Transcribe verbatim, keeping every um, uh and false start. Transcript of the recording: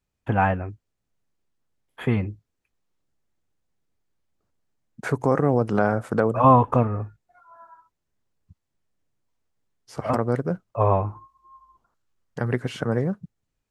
في العالم. فين؟ في قارة ولا في دولة؟ اه، قارة. صحراء أك- باردة. اه. أمريكا الشمالية.